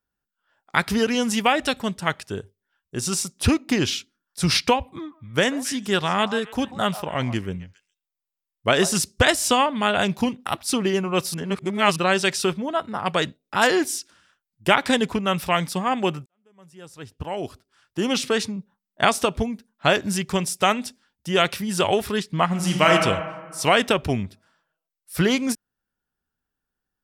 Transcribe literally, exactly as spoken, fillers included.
Akquirieren Sie weiter Kontakte. Es ist tückisch zu stoppen, wenn Sie gerade Kundenanfragen gewinnen. Weil es ist besser, mal einen Kunden abzulehnen oder zu in drei, sechs, zwölf Monaten arbeiten, als gar keine Kundenanfragen zu haben oder dann, wenn man sie erst recht braucht. Dementsprechend, erster Punkt, halten Sie konstant die Akquise aufrecht, machen Sie weiter. Zweiter Punkt, pflegen Sie